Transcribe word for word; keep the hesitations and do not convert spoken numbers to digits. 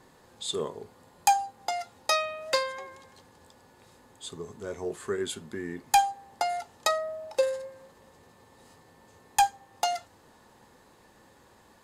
So, so the, that whole phrase would be